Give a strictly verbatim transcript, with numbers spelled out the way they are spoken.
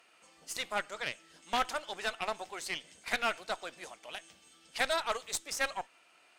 Shri পাৰ্থকেৰে marathon অভিযান আৰম্ভ কৰিছিল সেনাৰ দুটাকৈ বৃহৎ দলে। সেনা আৰু স্পেচিয়েল